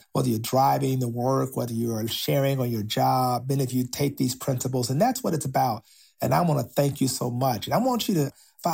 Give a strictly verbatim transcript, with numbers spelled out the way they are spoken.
whether you're driving to work, whether you're sharing on your job, many of you take these principles, and that's what it's about. And I want to thank you so much. And I want you to